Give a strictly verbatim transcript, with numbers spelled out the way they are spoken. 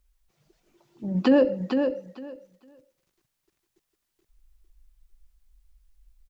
Deux, deux, deux, deux.